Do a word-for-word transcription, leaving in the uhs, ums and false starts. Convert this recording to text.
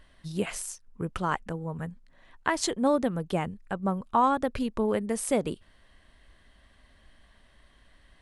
"Yes," replied the woman. "I should know them again among all the people in the city."